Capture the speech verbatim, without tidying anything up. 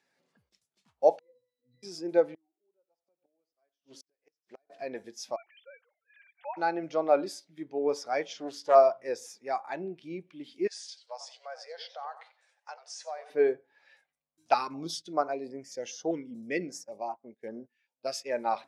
Ob dieses Interview oder das bei Boris Reitschuster, es bleibt eine Witzveranstaltung. Von einem Journalisten wie Boris Reitschuster es ja angeblich ist, was ich mal sehr stark anzweifle. Da müsste man allerdings ja schon immens erwarten können, dass er nach